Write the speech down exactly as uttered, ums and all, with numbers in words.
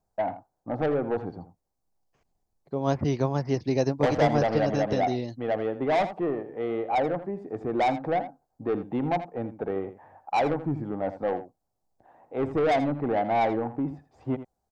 Ya, no sabías vos eso. ¿Cómo así? ¿Cómo así? Explícate un O poquito sea, más mira, que mira, no te mira, entendí mira, bien. mira, mira, digamos que eh, Iron Fist es el ancla del team up entre Iron Fist y Luna Snow. Ese daño que le dan a Iron Fist